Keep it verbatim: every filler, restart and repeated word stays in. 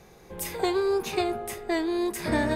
ถึงคิดถึงเธอ